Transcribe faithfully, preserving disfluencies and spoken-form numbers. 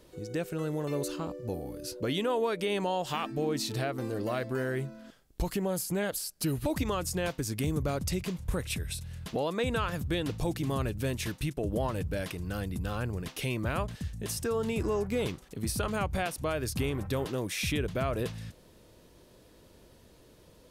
He's definitely one of those hot boys. But you know what game all hot boys should have in their library? Pokemon Snap, stupid. Pokemon Snap is a game about taking pictures. While it may not have been the Pokemon adventure people wanted back in ninety-nine when it came out, it's still a neat little game. If you somehow pass by this game and don't know shit about it,